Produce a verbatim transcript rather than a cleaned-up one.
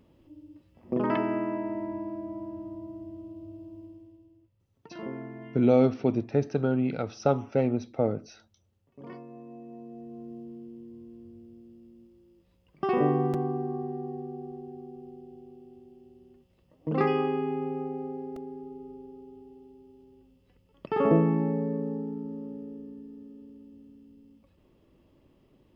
Below for the testimony of some famous poets.